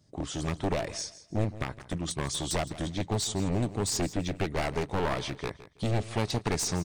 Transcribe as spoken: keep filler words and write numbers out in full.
Cursos naturais. O impacto dos nossos hábitos de consumo no conceito de pegada ecológica, que reflete a pressão